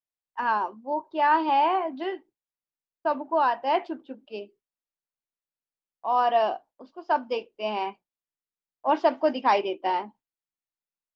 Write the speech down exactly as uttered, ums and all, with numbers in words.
हाँ, वो क्या है जो सबको आता है छुप-छुप के और अ, उसको सब देखते हैं और सबको दिखाई देता है।